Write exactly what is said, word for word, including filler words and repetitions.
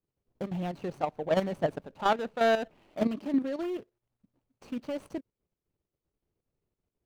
enhance your self-awareness as a photographer, and it can really teach us to